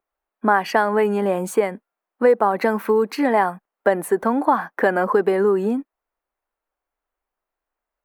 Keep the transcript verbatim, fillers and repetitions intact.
马上为您连线。为保证服务质量，本次通话可能会被录音。